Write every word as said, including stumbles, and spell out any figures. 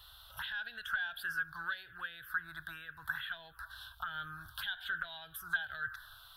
Having the traps is a great way for you to be able to help um, capture dogs that are